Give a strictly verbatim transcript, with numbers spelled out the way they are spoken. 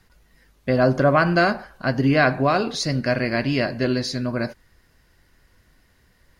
Per altra banda, Adrià Gual s'encarregaria de l'escenografia.